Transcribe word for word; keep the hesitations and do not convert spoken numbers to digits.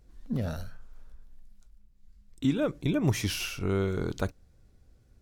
Nie. Ile, ile musisz y, tak